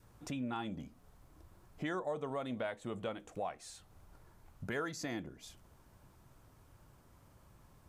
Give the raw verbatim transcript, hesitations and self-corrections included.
nineteen ninety. Here are the running backs who have done it twice. Barry Sanders,